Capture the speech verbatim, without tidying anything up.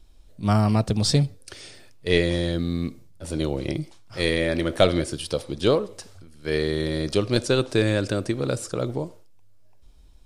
מה, מה אתם עושים? אז אני רואי, אני מנכ"ל ומייסד שותף בג'ולט, וג'ולט מייצרת אלטרנטיבה להשכלה גבוהה.